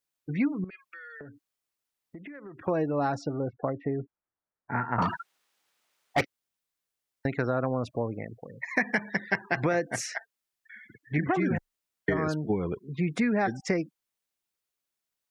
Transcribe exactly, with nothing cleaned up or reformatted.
If you remember, did you ever play The Last of Us Part two? Uh-uh. Because I don't want to spoil the game for you. But you do, have on, spoil it. you do have to take